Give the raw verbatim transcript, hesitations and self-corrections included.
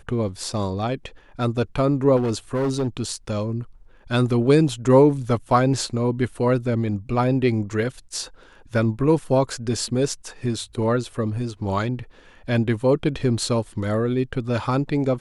of sunlight, and the tundra was frozen to stone, and the winds drove the fine snow before them in blinding drifts, then Blue Fox dismissed his stores from his mind, and devoted himself merrily to the hunting of